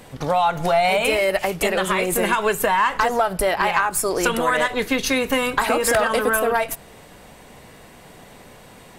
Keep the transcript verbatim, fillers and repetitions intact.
Broadway. I did. I did. In it the was Heights. Amazing. And how was that? Just, I loved it. Yeah. I absolutely so adored it. So more of that in your future, you think? I hope so, if it's the right